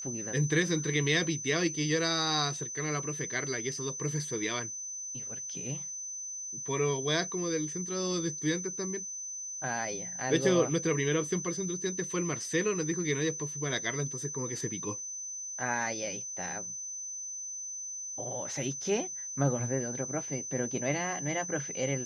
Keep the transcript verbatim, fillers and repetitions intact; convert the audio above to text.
Puta. Entre eso, entre que me había piteado y que yo era cercano a la profe Carla, y esos dos profes se odiaban. ¿Y por qué? Por weas como del centro de estudiantes también. Ah, ya. Algo... De hecho, nuestra primera opción para el centro de estudiantes fue el Marcelo, nos dijo que no, y después fue para la Carla, entonces como que se picó. Ay, ahí está. Oh, ¿sabéis qué? Me acordé de otro profe, pero que no era, no era profe, era el